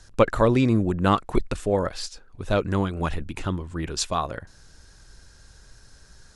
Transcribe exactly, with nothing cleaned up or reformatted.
But Carlini would not quit the forest without knowing what had become of Rita's father.